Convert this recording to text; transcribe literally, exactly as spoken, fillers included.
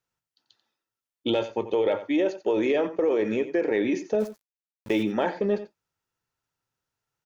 Las fotografías podían provenir de revistas, de imágenes